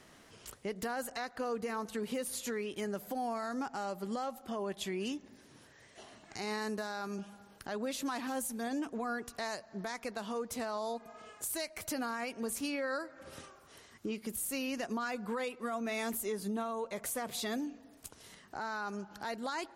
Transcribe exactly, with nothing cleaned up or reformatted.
It does echo down through history in the form of love poetry. And um, I wish my husband weren't at back at the hotel sick tonight and was here. You could see that my great romance is no exception. Um, I'd like